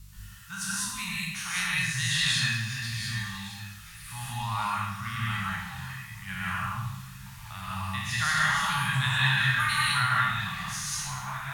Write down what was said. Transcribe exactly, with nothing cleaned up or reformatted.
This movie transitioned to full-on pre-Michael, you know? Um, it started off with